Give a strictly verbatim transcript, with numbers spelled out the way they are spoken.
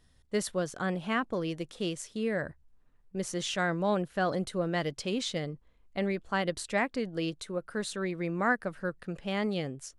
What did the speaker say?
This was unhappily the case here. Missus Charmon fell into a meditation and replied abstractedly to a cursory remark of her companion's.